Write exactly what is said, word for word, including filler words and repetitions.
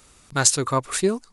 Master Copperfield?